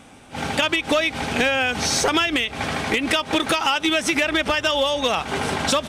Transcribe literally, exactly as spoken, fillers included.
कभी कोई समय में इनका पुरखा आदिवासी घर में पैदा हुआ होगा, सब